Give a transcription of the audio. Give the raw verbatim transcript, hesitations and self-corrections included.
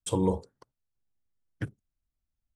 له.